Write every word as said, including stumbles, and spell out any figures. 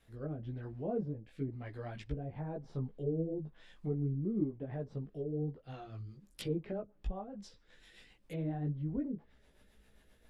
garage, and there wasn't food in my garage, but I had some old, when we moved, I had some old um, K-Cup pods, and you wouldn't